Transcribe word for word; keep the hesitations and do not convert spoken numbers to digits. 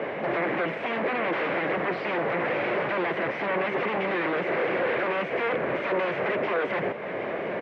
el ciento noventa y cuatro por ciento de las acciones criminales en este semestre que es